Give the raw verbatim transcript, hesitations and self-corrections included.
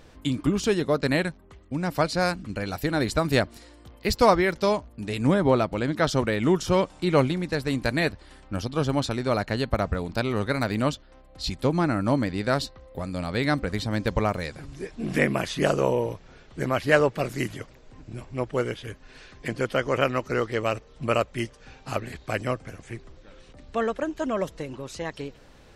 Incluso llegó a tener una falsa relación a distancia. Esto ha abierto de nuevo la polémica sobre el uso y los límites de Internet. Nosotros hemos salido a la calle para preguntarle a los granadinos si toman o no medidas cuando navegan precisamente por la red. De- demasiado, demasiado pardillo. No, no puede ser. Entre otras cosas, no creo que Brad Pitt hable español, pero en fin. Por lo pronto no los tengo, o sea que